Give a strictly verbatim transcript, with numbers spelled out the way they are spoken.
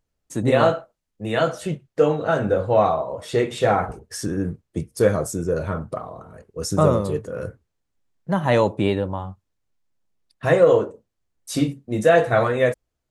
指你店吗？要你要去东岸的话哦，Shake Shack 是比最好吃的汉堡啊，我是这么觉嗯，得。那还有别的吗？还有，其你在台湾应该。